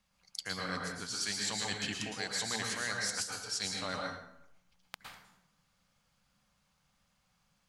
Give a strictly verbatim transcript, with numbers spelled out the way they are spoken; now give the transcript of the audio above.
You know, and just seeing so many people and so many friends at the same time.